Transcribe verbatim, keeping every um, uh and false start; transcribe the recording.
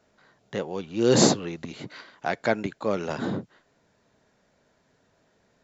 That was years already. I can't recall lah.